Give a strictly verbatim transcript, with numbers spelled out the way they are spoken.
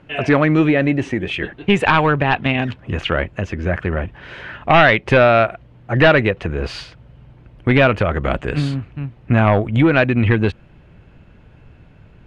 That's the only movie I need to see this year. He's our Batman. That's right. That's exactly right. All right. Uh, I got to get to this. We got to talk about this. Mm-hmm. Now, you and I didn't hear this